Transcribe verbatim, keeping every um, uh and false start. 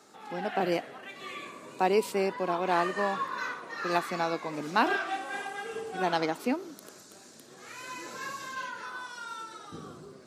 Bueno, pare, parece por ahora algo relacionado con el mar y la navegación.